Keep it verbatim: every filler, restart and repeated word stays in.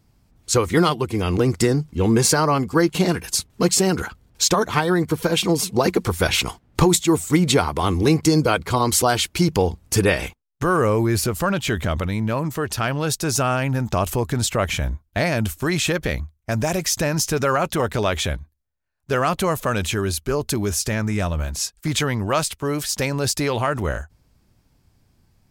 So if you're not looking on LinkedIn, you'll miss out on great candidates like Sandra. Start hiring professionals like a professional. Post your free job on linkedin dot com slash people today. Burrow is a furniture company known for timeless design and thoughtful construction and free shipping, and that extends to their outdoor collection. Their outdoor furniture is built to withstand the elements, featuring rust-proof stainless steel hardware.